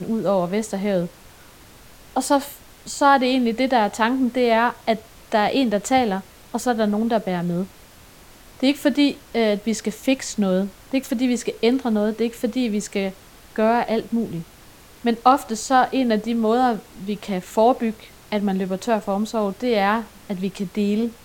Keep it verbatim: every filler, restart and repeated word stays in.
ud over Vesterhavet. Og så, så er det egentlig det, der er tanken, det er, at der er en, der taler, og så er der nogen, der bærer med. Det er ikke fordi, at vi skal fikse noget. Det er ikke fordi, vi skal ændre noget. Det er ikke fordi, vi skal gøre alt muligt. Men ofte så en af de måder, vi kan forebygge, at man løber tør for omsorg, det er, at vi kan dele